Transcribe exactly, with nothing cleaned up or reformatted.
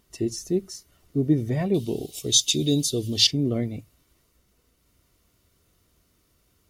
statistics will be valuable for students of machine learning.